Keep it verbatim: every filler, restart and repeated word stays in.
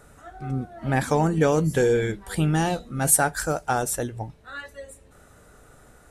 Meurent lors du premier massacre à Cellevent.